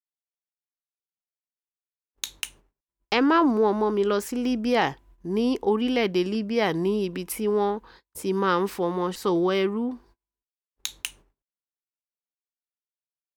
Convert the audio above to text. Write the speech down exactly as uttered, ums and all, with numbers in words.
Ẹ má mú ọmọ mi lọ sí Libya ní orílẹ̀-èdè Libya ní ibi tí wọ́n ti máa ń fọmọ ṣòwò ẹrú.